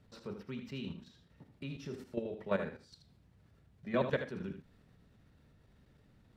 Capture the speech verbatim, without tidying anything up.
for three teams, each of four players. The object of the